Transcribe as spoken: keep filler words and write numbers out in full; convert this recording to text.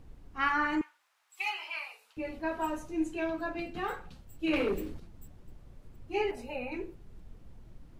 and kill him. Kill का past tense क्या होगा बेटा? Kill. Kill him